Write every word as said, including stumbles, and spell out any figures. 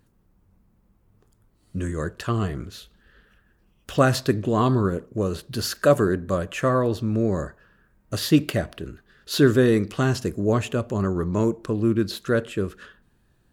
New York Times. Plastiglomerate was discovered by Charles Moore, a sea captain, surveying plastic washed up on a remote, polluted stretch of